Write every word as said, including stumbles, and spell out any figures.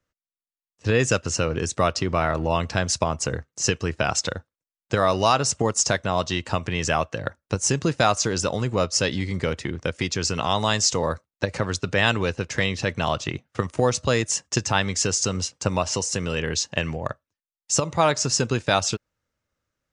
Today's episode is brought to you by our longtime sponsor, SimpliFaster. There are a lot of sports technology companies out there, but SimpliFaster is the only website you can go to that features an online store that covers the bandwidth of training technology, from force plates to timing systems to muscle simulators and more. Some products of SimpliFaster